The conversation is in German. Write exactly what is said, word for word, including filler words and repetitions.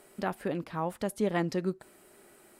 dafür in Kauf, dass die Rente gekürzt